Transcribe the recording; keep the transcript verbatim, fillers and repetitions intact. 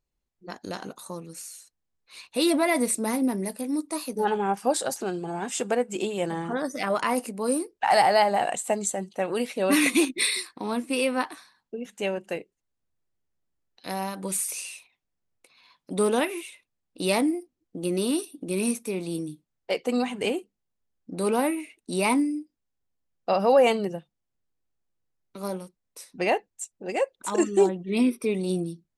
لا لا لا خالص. هي بلد اسمها المملكة المتحدة. وانا ما اعرفهاش اصلا، ما انا ما اعرفش البلد دي ايه طب انا. خلاص اوقعك البوينت. لا لا لا لا استني استني، طب قولي خيارات طيب. امال في ايه بقى؟ قولي اختيارات طيب. آه بصي، دولار، ين، جنيه، جنيه استرليني. إيه تاني واحد ايه؟ دولار، ين. اه هو ين ده. غلط. بجد بجد. اه والله جنيه استرليني.